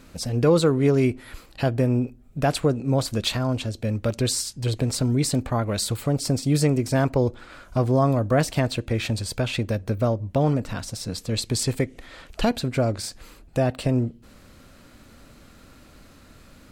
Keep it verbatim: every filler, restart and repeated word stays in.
And those are really have been, that's where most of the challenge has been. But there's there's been some recent progress. So for instance, using the example of lung or breast cancer patients, especially that develop bone metastasis, there are specific types of drugs that can